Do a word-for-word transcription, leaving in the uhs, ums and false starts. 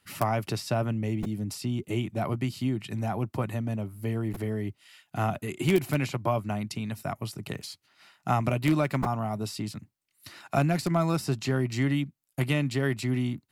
five to seven, maybe even see eight. That would be huge, and that would put him in a very, very uh, – he would finish above nineteen if that was the case. Um, but I do like Amon-Ra this season. Uh, next on my list is Jerry Jeudy. Again, Jerry Jeudy,